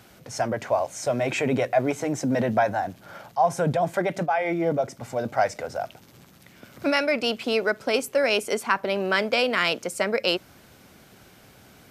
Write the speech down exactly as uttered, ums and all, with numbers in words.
December twelfth. So make sure to get everything submitted by then. Also, don't forget to buy your yearbooks before the price goes up. Remember, D P, Replace the Race is happening Monday night, December eighth.